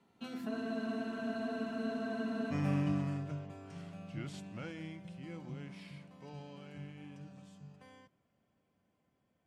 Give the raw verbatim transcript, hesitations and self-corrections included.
Just make your wish, boys.